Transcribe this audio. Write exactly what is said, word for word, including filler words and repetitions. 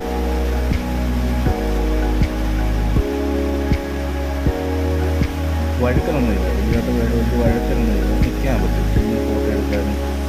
വഴുക്കലൊന്നുമില്ല, ഇതിനകത്ത് വലിയ വഴുക്കലൊന്നുമില്ല, നിൽക്കാൻ പറ്റും, ഫോട്ടോ എടുക്കാനും